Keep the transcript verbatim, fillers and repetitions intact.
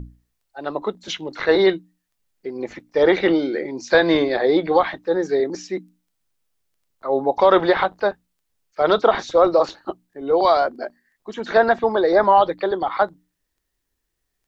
انا ما كنتش متخيل ان في التاريخ الانساني هيجي واحد تاني زي ميسي او مقارب ليه حتى، فنطرح السؤال ده اصلا اللي هو ما كنتش متخيل ان في يوم من الايام اقعد اتكلم مع حد